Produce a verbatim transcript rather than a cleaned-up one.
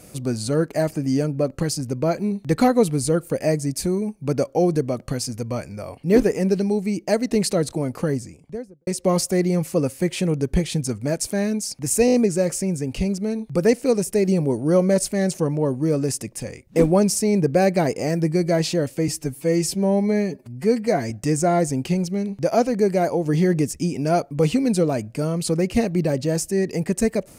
berserk after the young buck presses the button. Dakar goes berserk for Eggsy too, but the older buck presses the button though. Near the end of the movie, everything starts going crazy. There's a baseball stadium full of fictional depictions of Mets fans, the same exact scenes in Kingsman, but they fill the stadium with real Mets fans for a more realistic take. In one scene, the bad guy and the good guy share a face-to-face moment. Good guy Diz Eyes in Kingsman. The other good guy over here gets eaten up, but humans are like gum, so they can't be digested and could take up